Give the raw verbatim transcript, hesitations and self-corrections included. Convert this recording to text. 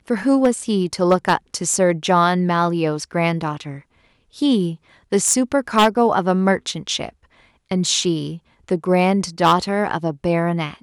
For who was he to look up to Sir John Malyoe's granddaughter? He, the supercargo of a merchant ship, and she, the granddaughter of a baronet.